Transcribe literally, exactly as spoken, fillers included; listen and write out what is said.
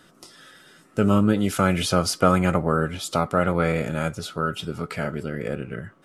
The moment you find yourself spelling out a word, stop right away and add this word to the vocabulary editor.